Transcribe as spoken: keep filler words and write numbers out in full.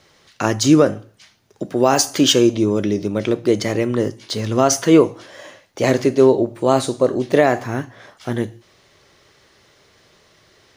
આજીવન ઉપવાસથી શહીદી ઓર લીધી, મતલબ કે જ્યારે એમને જેલવાસ થયો ત્યારથી તેઓ ઉપવાસ ઉપર ઉતર્યા હતા અને